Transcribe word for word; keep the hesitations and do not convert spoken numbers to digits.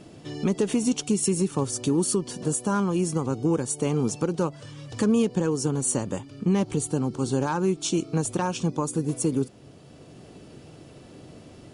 Metafizički sizifovski usud da stalno iznova gura stenu uz brdo, Camus je preuzeo na sebe, neprestano upozoravajući na strašne posljedice ljudskih